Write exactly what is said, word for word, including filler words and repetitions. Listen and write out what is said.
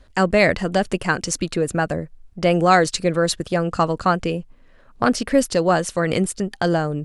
Albert had left the Count to speak to his mother, Danglars to converse with young Cavalcanti. Monte Cristo was, for an instant, alone.